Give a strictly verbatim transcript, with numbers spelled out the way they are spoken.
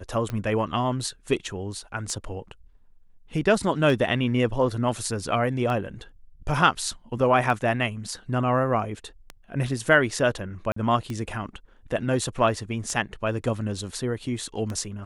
but tells me they want arms, victuals, and support. He does not know that any Neapolitan officers are in the island. Perhaps, although I have their names, none are arrived, and it is very certain, by the Marquis's account, that no supplies have been sent by the governors of Syracuse or Messina.